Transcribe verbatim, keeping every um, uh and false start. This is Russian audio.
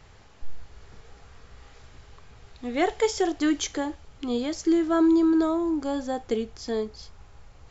верка сердючка если вам немного за тридцать